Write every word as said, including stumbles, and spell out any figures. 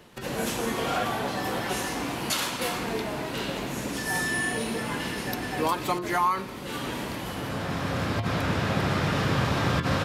You want some, John?